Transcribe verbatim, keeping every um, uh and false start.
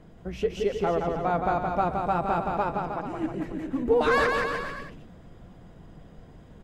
Or shit, shit, power, power, power, power, power, power, power, power, power, power, power.